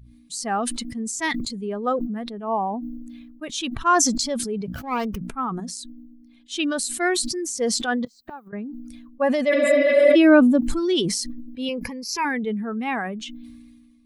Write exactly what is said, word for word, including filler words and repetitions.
herself to consent to the elopement at all, which she positively declined to promise, she must first insist on discovering whether there is any fear of the police being concerned in her marriage,